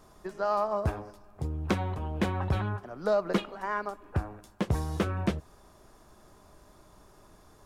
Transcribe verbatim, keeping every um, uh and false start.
is ours, and a lovely climate.